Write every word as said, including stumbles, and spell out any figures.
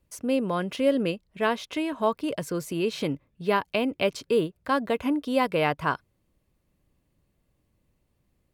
में मॉन्ट्रियल में राष्ट्रीय हॉकी एसोसिएशन या एन एच ए का गठन किया गया था।